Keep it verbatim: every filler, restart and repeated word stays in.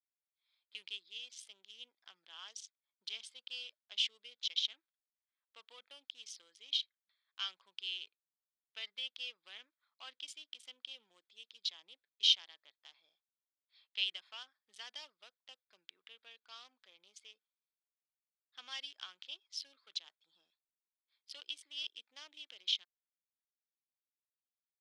کیونکہ یہ سنگین امراض جیسے کہ عشوب چشم، پپوٹوں کی سوزش، آنکھوں کے پردے کے ورم اور کسی قسم کے موتیے کی جانب اشارہ کرتا ہے۔ کئی دفعہ زیادہ وقت تک کمپیوٹر پر کام کرنے سے ہماری آنکھیں سرخ ہو جاتی ہیں، سو اس لیے اتنا بھی پریشان